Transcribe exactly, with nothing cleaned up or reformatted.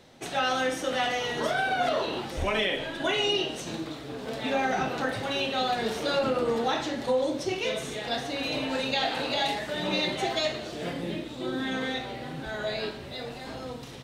dollars, so that is twenty-eight. twenty-eight. You are up for twenty-eight dollars. So watch your gold tickets. Let's see what do you got. You got for hand ticket. All right. All right. There we go.